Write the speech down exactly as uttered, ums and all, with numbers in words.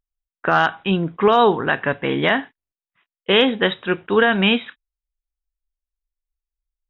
que inclou la capella, és d'estructura més